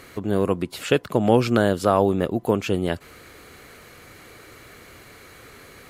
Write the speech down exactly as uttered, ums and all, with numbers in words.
urobiť všetko možné v záujme ukončenia